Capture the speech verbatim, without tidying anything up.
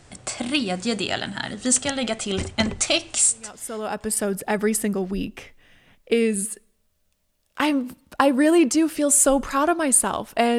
tredje delen här. Vi ska lägga till en text. Solo episodes every single week is I'm I really do feel so proud of myself. And